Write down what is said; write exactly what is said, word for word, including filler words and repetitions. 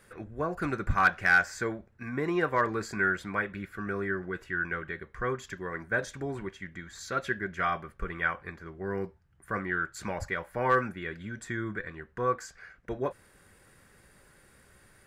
Welcome to the podcast. So many of our listeners might be familiar with your no-dig approach to growing vegetables, which you do such a good job of putting out into the world from your small-scale farm via YouTube and your books. But what